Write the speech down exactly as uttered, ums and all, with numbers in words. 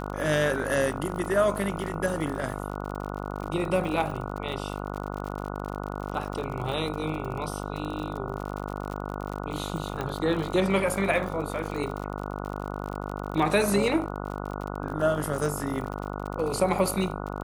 آه الجيل بتاعه كان الجيل الذهبي للاهلي. الجيل الذهبي للاهلي ماشي. تحت المهاجم مصري و... انا مش جاي مش جاي في دماغي اسامي لعيبه خالص، مش عارف ليه. معتز اينو؟ لا مش معتز اينو. اسامه حسني؟